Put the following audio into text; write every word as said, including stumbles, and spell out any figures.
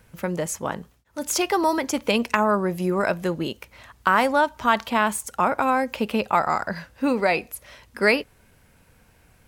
from this one. Let's take a moment to thank our reviewer of the week. I Love Podcasts R R K K R R, who writes, great